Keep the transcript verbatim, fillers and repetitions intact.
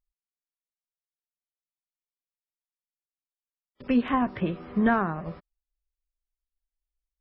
Be happy now.